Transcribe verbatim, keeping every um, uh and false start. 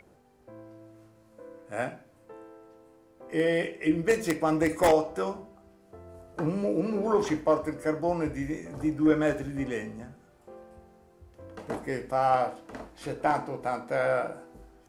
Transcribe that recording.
Eh? E invece quando è cotto un, un mulo ci porta il carbone di, di due metri di legna, perché fa settanta ottanta